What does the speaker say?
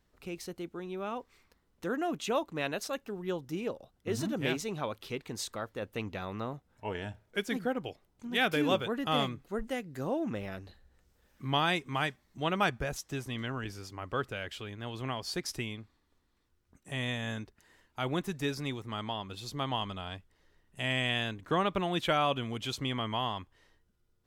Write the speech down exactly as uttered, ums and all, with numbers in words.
cakes that they bring you out, they're no joke, man. That's like the real deal. Isn't mm-hmm. it amazing yeah. how a kid can scarf that thing down, though? Oh, yeah. It's like, incredible. Like, yeah, they dude, love it. Where did, um, that, where did that go, man? My my One of my best Disney memories is my birthday, actually, and that was when I was sixteen. And I went to Disney with my mom. It's just my mom and I. And growing up an only child and with just me and my mom,